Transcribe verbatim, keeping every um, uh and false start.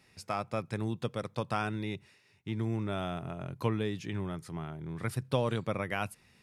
è stata tenuta per tot anni in un uh, college, in, una, insomma, in un refettorio per ragazzi.